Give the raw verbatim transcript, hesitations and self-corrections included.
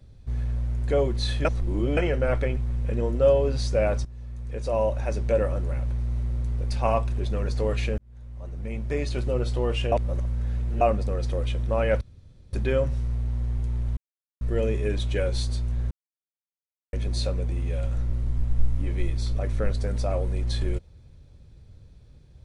Go to linear mapping, and you'll notice that it's all has a better unwrap. The top, there's no distortion. On the main base, there's no distortion. On the bottom, there's no distortion. And all you have to do really is just change some of the uh, U Vs. Like for instance, I will need to